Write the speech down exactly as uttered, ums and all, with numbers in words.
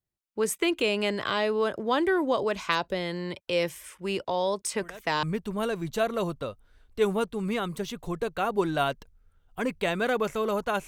was thinking, and I w- wonder what would happen if we all took that. मी तुम्हाला विचारलं होतं तेव्हा तुम्ही आमच्याशी खोटं का बोललात आणि कॅमेरा बसवला होता असं